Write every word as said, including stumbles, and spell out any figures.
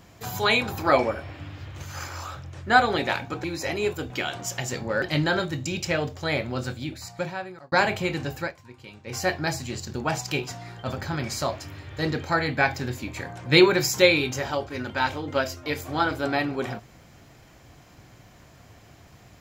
Flamethrower. Not only that, but use any of the guns, as it were, and none of the detailed plan was of use. But having eradicated the threat to the king, they sent messages to the west gate of a coming assault, then departed back to the future. They would have stayed to help in the battle, but if one of the men would have